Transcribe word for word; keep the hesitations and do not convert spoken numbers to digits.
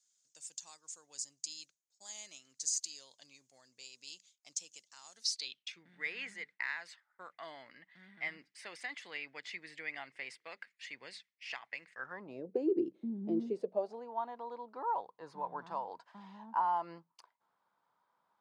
the photographer was indeed planning to steal a newborn baby and take it out of state to mm-hmm. raise it as her own. Mm-hmm. And so essentially what she was doing on Facebook, she was shopping for her new baby. Mm-hmm. And she supposedly wanted a little girl, is what uh-huh. we're told. Uh-huh. Um,